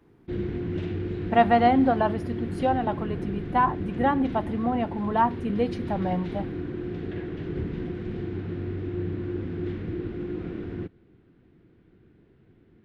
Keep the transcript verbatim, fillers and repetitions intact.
prevedendo la restituzione alla collettività di grandi patrimoni accumulati illecitamente.